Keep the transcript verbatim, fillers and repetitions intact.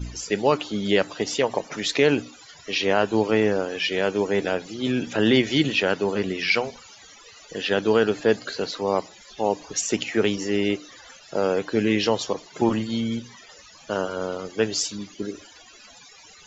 c'est moi qui ai apprécié encore plus qu'elle. J'ai adoré, euh, j'ai adoré la ville, enfin les villes, j'ai adoré les gens, j'ai adoré le fait que ça soit propre, sécurisé, euh, que les gens soient polis, euh, même si